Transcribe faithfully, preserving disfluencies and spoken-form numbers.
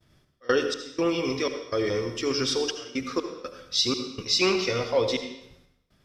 而其中一名调查员就是搜查一课的刑警新田浩介。